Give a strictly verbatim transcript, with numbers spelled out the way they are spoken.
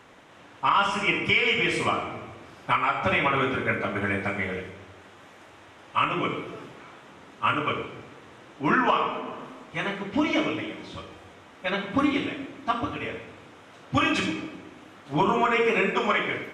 ஆசிரியர் கேலி பேசுவார். நான் அத்தனை அனுபவித்திருக்கேன் தம்பிகளே, தங்கைகளே. அனுபவம் அனுபவம் உள்வாங்க. எனக்கு புரியவில்லை என்று சொல்ல, எனக்கு புரியல, தப்பு கிடையாது, புரிஞ்சு ஒரு முறைக்கு ரெண்டு முறைக்கு